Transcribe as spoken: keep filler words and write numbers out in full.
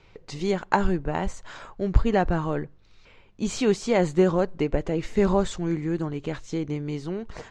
Dvir Arubas ont pris la parole. Ici aussi, à Sderot, des batailles féroces ont eu lieu dans les quartiers et les maisons.